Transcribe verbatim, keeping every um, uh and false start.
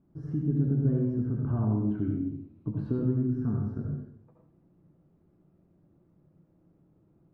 Seated at the base of a palm tree, observing the sunset.